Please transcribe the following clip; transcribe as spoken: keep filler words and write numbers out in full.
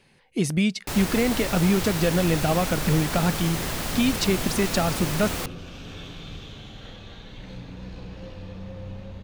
इस बीच यूक्रेन के अभियोजक जनरल ने दावा करते हुए कहा कि कीव क्षेत्र से चार सौ दस